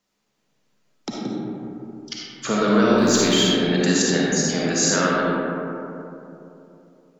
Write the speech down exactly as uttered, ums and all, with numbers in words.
From the railway station in the distance came the sound